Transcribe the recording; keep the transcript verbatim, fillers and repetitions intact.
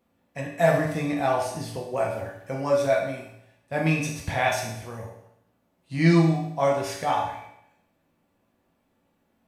and everything else is the weather. And what does that mean? That means it's passing through. You are the sky.